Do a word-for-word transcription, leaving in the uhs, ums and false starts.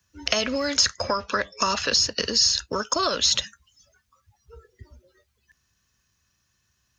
Edwards' corporate offices were closed.